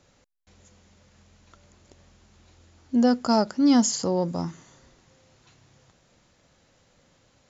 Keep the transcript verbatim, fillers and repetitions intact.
да как не особо